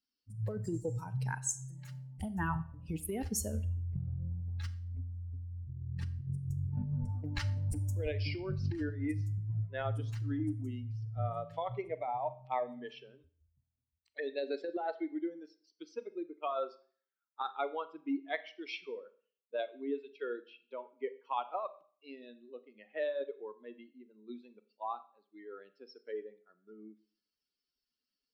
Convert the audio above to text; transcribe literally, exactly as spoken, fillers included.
or Google Podcasts. And now, here's the episode. We're in a short series, now just three weeks, uh, talking about our mission. And as I said last week, we're doing this specifically because I, I want to be extra sure that we as a church don't get caught up in looking ahead or maybe even losing the plot as we are anticipating our move.